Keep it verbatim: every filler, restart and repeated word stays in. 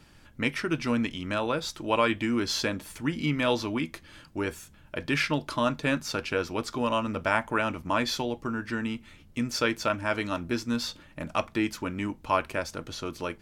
Make sure to join the email list. What I do is send three emails a week with additional content such as what's going on in the background of my solopreneur journey, insights I'm having on business, and updates when new podcast episodes like